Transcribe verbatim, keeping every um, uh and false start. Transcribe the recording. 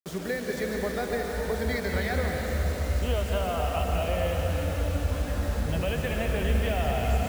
Suplentes siendo importante, ¿vos sentís que te extrañaron? Sí, o sea, a, a ver, me parece que en este Olimpia